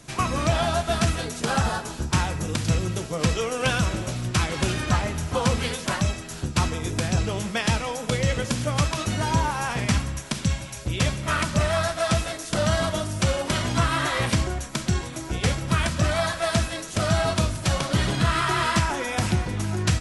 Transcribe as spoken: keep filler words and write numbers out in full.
My brother's in trouble. I will turn the world around. I will fight for his right. I'll be there no matter where his troubles lie. If my brother's in trouble, so am I. If my brother's in trouble, so am I.